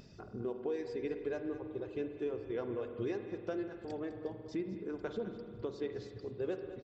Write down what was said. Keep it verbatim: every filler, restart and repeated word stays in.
no puede seguir esperando porque la gente, digamos, los estudiantes están en estos momentos sin educación. Entonces es un deber